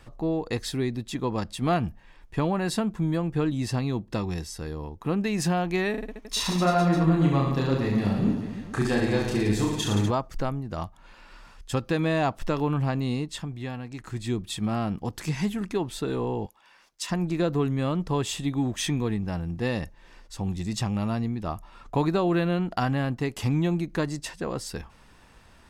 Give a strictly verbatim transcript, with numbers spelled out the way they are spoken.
받고 엑스레이도 찍어봤지만 병원에선 분명 별 이상이 없다고 했어요. 그런데 이상하게 찬바람이 부는 이맘때가 되면 그 자리가 계속 저리고 아프답니다. 저 때문에 아프다고는 하니 참 미안하기 그지없지만 어떻게 해줄 게 없어요. 찬기가 돌면 더 시리고 욱신거린다는데 성질이 장난 아닙니다. 거기다 올해는 아내한테 갱년기까지 찾아왔어요.